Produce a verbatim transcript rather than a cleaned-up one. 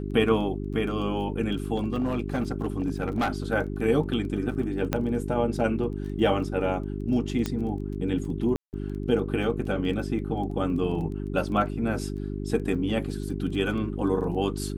pero, pero en el fondo no alcanza a profundizar más. O sea, creo que la inteligencia artificial también está avanzando y avanzará muchísimo en el futuro, pero creo que también, así como cuando las máquinas se temía que sustituyeran, o los robots